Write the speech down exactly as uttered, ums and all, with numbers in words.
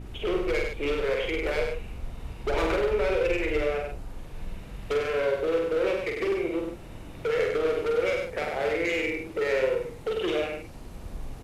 suuga iyo raashinka waxaan kaloo mahadcelinayaa dowladka galmudug dowlad goboleedka ayay u dilaan